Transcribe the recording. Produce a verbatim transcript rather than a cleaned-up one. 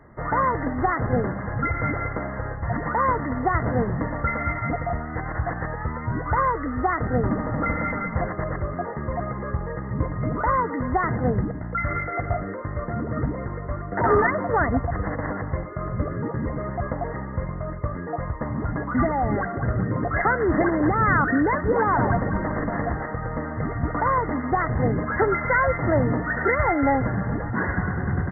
Exactly. Exactly. Exactly. Exactly. Nice one. There. Come to me now, Nebula. Exactly. Precisely. Brilliant.